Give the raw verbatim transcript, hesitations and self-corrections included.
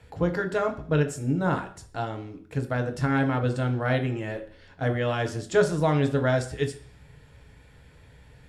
quicker dump, but it's not. Um, because by the time I was done writing it, I realized it's just as long as the rest. It's